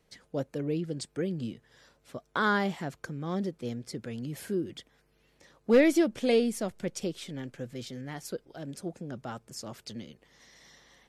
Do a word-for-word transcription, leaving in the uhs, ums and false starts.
what the ravens bring you, for I have commanded them to bring you food. Where is your place of protection and provision? That's what I'm talking about this afternoon.